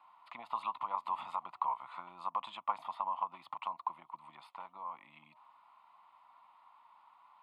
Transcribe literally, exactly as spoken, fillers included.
Jest to zlot pojazdów zabytkowych. Zobaczycie Państwo samochody i z początku wieku dwudziestego i